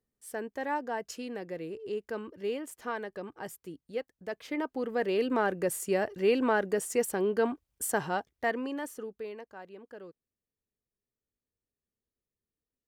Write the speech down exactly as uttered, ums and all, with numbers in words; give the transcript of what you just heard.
सन्तरागाछी नगरे एकं रेलस्थानकम् अस्ति यत् दक्षिणपूर्व रेलमार्गस्य रेलमार्गस्य सङ्गम सह टर्मिनस् रूपेण कार्यं करोति।